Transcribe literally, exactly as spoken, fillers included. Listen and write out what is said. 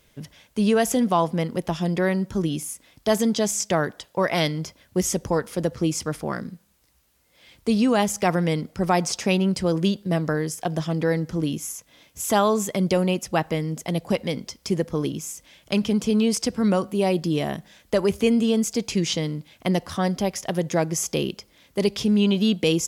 The U S involvement with the Honduran police doesn't just start or end with support for the police reform. The U S government provides training to elite members of the Honduran police, sells and donates weapons and equipment to the police, and continues to promote the idea that within the institution and the context of a drug state, that a community-based